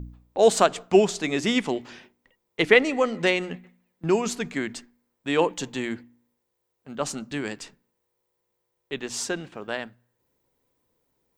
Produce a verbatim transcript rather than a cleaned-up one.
All such boasting is evil. If anyone then knows the good they ought to do and doesn't do it, it is sin for them.